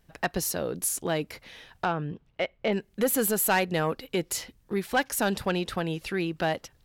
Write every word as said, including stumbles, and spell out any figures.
episodes. Like, um, and this is a side note, it reflects on twenty twenty-three, but